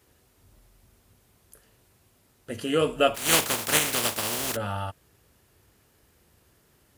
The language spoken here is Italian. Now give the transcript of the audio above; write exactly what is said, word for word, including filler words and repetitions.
Perché io, da- io comprendo la paura.